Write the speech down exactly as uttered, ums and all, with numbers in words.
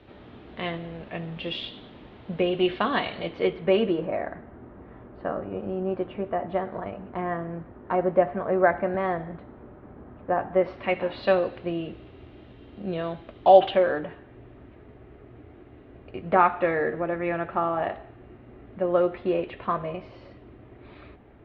and and just baby fine. It's it's baby hair. So you, you need to treat that gently. And I would definitely recommend that this type of soap, the, you know, altered, doctored, whatever you want to call it, the low pH Pomace,